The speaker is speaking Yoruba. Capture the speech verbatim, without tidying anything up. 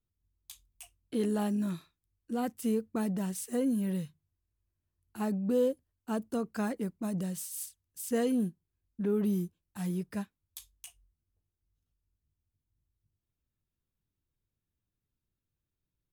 ìlànà láti padà sẹ́yìn rèé: a gbé atọ́ka ìpadà-sẹ́yìn lórí àyíká.